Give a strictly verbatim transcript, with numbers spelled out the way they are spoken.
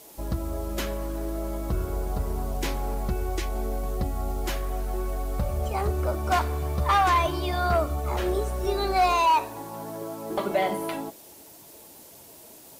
Coco, how are you? I miss you. All the best.